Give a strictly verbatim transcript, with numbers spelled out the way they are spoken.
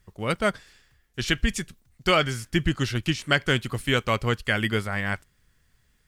voltak, és egy picit, tudod, ez tipikus, hogy kicsit megtanítjuk a fiatalt, hogy kell igazán járt.